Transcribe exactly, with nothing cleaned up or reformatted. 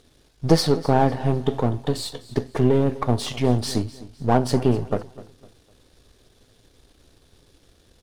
This required him to contest the Clare constituency once again, but